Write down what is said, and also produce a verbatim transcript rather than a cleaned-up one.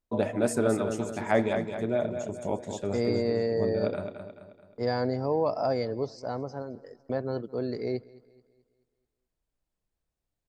واضح مثلا، او شفت حاجه قبل كده، او شفت عطل شبه كده إيه ولا؟ يعني هو اه يعني بص، انا مثلا سمعت ناس بتقول لي ايه،